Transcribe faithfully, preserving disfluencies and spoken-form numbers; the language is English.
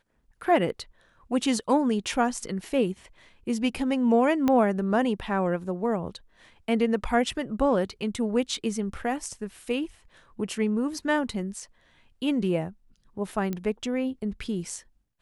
Credit, which is only trust and faith, is becoming more and more the money power of the world, and in the parchment bullet into which is impressed the faith which removes mountains, India will find victory and peace.